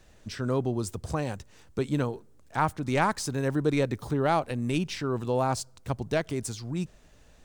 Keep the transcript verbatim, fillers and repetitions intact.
Chernobyl was the plant. But, you know, after the accident, everybody had to clear out, and nature over the last couple decades has re